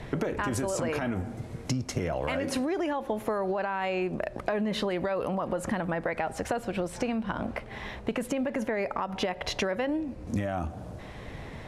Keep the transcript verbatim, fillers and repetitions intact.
I bet it gives it some kind of detail, right? And it's really helpful for what I initially wrote and what was kind of my breakout success, which was steampunk, because steampunk is very object driven. Yeah.